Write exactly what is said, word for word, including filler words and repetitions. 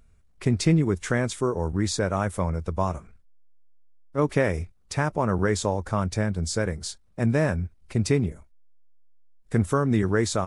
Continue with transfer or reset iPhone at the bottom. OK, tap on Erase all content and settings, and then, continue. Confirm the erase